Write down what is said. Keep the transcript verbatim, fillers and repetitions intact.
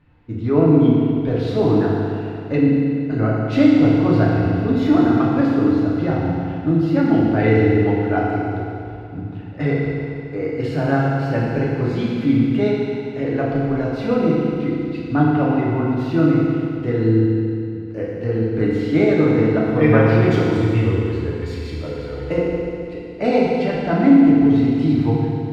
e di ogni persona. E, allora, c'è qualcosa che non funziona, ma questo lo sappiamo. Non siamo un paese democratico e, e, e sarà sempre così finché eh, la popolazione, ci, ci manca un'evoluzione del, eh, del pensiero, della formazione. È un positivo, Presidente, sì, si va a è, è certamente positivo.